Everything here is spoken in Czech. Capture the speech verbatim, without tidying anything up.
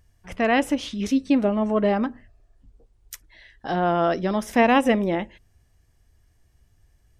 které se šíří tím vlnovodem uh, ionosféra Země.